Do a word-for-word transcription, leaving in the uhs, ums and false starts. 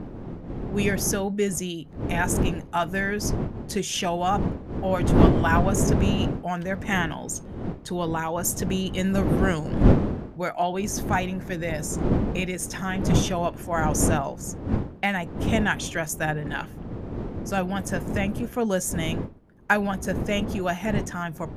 we are so busy asking others to show up or to allow us to be on their panels, to allow us to be in the room. We're always fighting for this. It is time to show up for ourselves. And I cannot stress that enough. So I want to thank you for listening. I want to thank you ahead of time for